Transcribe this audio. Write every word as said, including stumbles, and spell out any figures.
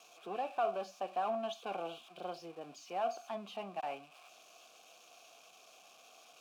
cal destacar unes torres residencials en Xangai.